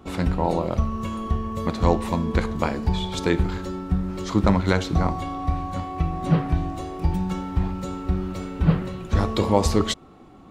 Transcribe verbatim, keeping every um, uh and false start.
Dat vind ik al uh, met hulp van dichterbij, het is stevig. Het is goed naar me geluisterd, ja. Ja, ja toch wel een stuk